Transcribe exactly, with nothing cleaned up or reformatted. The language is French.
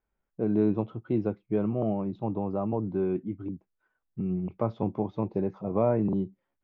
Les entreprises actuellement, ils sont dans un mode euh, hybride. Hmm, Pas cent pour cent télétravail, ni